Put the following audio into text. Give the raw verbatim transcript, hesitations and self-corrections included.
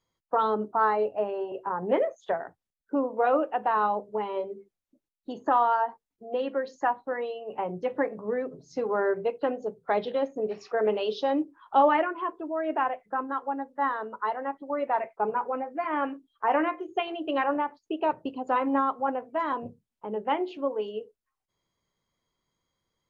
from by a uh, minister who wrote about when he saw neighbors suffering and different groups who were victims of prejudice and discrimination. Oh, I don't have to worry about it because I'm not one of them. I don't have to worry about it because I'm not one of them. I don't have to say anything. I don't have to speak up because I'm not one of them. And eventually,